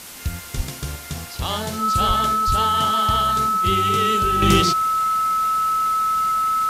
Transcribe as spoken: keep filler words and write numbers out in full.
찬찬찬 빌리